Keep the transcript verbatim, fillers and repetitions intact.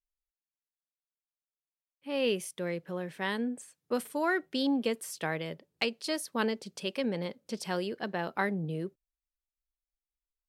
Hey, Story Pillar friends. Before Bean gets started, I just wanted to take a minute to tell you about our new